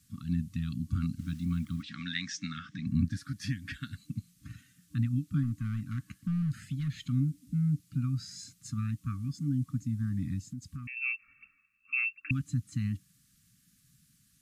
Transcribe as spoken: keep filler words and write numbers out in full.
eine der Opern, über die man, glaube ich, am längsten nachdenken und diskutieren kann. Eine Oper in drei Akten, vier Stunden plus zwei Pausen, inklusive eine Essenspause. Kurz erzählt,